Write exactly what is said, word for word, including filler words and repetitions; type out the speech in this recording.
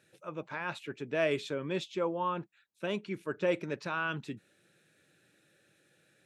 of a pastor today. So Miss Joanne, thank you for taking the time to